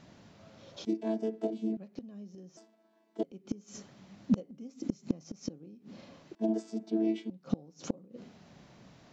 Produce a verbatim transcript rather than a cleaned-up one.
He added that he recognizes that it is that this is necessary when the situation calls for it.